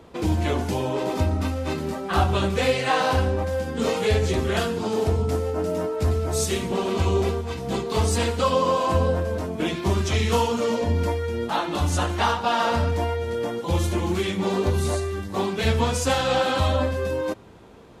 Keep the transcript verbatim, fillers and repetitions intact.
O que eu vou, a bandeira do verde e branco, símbolo do torcedor, brinco de ouro, a nossa capa, construímos com devoção.